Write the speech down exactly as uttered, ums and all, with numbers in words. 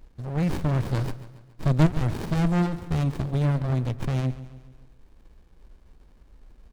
resources. So there are several things that we are going to change